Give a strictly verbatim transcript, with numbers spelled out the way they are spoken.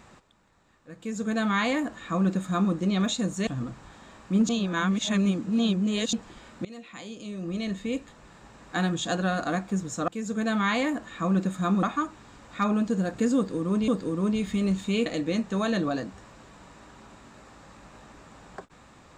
ركزوا كده معايا، حاولوا تفهموا الدنيا ماشيه ازاي. فاهمه مين مع مش مين مين مين الحقيقي ومين الفيك؟ انا مش قادره اركز بصراحه. ركزوا كده معايا، حاولوا تفهموا راحه، حاولوا انتوا تركزوا وتقولوا لي وتقولوا لي فين الفيك، البنت ولا الولد؟